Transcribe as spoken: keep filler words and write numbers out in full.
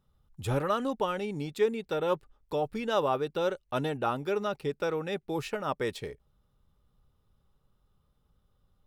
ઝરણાનું પાણી નીચેની તરફ કોફીના વાવેતર અને ડાંગરના ખેતરોને પોષણ આપે છે.